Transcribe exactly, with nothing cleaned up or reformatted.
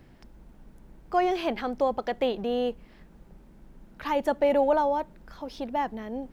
ก็ยังเห็นทำตัวปกติดีใครจะไปรู้เราว่าเขาคิดแบบนั้น